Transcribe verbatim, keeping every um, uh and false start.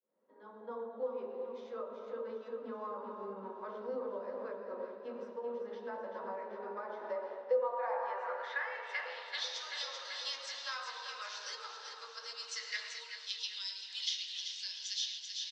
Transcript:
Наукові, щодо їхнього важливого ефекту і в Сполучених Штатах Америки, ви бачите, демократія залишається. Що є цікавим і важливим, ви подивіться, для хворих, які мають більше, ніж за